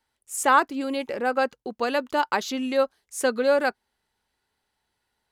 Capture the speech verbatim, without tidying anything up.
सात युनिट रगत उपलब्ध आशिल्ल्यो सगळ्यो रक्तपेढी सोदून काड.